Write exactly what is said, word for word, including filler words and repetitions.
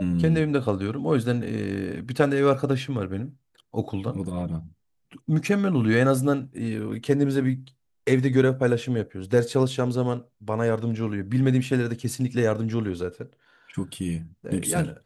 Kendi Hmm, evimde kalıyorum. O yüzden e, bir tane de ev arkadaşım var benim okuldan. o da ara. Mükemmel oluyor. En azından e, kendimize bir evde görev paylaşımı yapıyoruz. Ders çalışacağım zaman bana yardımcı oluyor. Bilmediğim şeylere de kesinlikle yardımcı oluyor zaten. Çok iyi. Ne E, yani güzel.